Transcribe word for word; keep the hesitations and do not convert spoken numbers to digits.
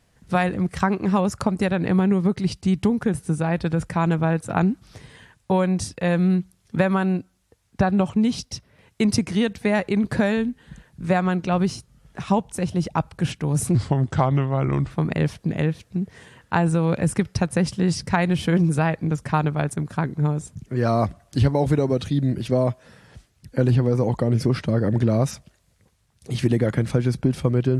weil im Krankenhaus kommt ja dann immer nur wirklich die dunkelste Seite des Karnevals an. Und ähm, wenn man dann noch nicht integriert wäre in Köln, wäre man, glaube ich, hauptsächlich abgestoßen. Vom Karneval und vom elften elften Also es gibt tatsächlich keine schönen Seiten des Karnevals im Krankenhaus. Ja, ich habe auch wieder übertrieben. Ich war ehrlicherweise auch gar nicht so stark am Glas. Ich will ja gar kein falsches Bild vermitteln.